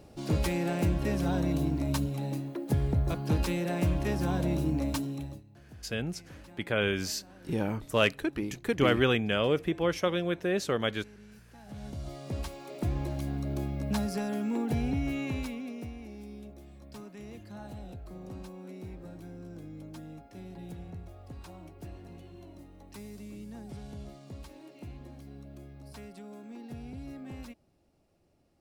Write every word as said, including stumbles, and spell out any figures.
तो तेरा इंतजार ही नहीं है, अब तो तेरा इंतजार ही नहीं है. Sins, because yeah, it's like could be. Could do be. I really know if people are struggling with this, or am I just?